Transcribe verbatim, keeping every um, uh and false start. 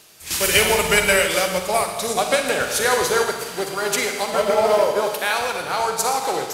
But it would have been there at eleven o'clock, too. I've been there. See, I was there with, with Reggie and Underdog and Bill Callen and Howard Zokowitz.